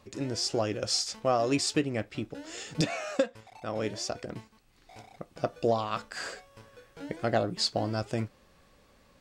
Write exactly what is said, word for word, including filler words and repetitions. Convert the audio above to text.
in the slightest. Well, at least spitting at people. Now, wait a second. That block... I gotta respawn that thing.